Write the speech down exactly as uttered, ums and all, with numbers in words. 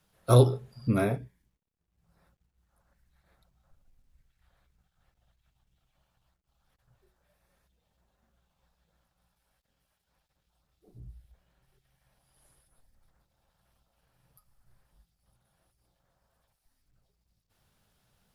Al- né?